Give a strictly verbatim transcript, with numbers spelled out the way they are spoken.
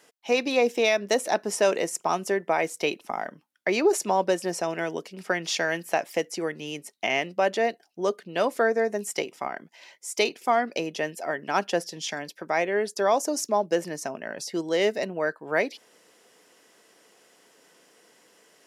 Hey B A fam, this episode is sponsored by State Farm. Are you a small business owner looking for insurance that fits your needs and budget? Look no further than State Farm. State Farm agents are not just insurance providers, they're also small business owners who live and work right here.